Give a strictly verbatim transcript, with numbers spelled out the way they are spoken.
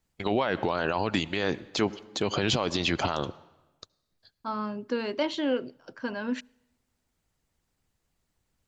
那个外观，然后里面就就很少进去看了。嗯，对，但是可能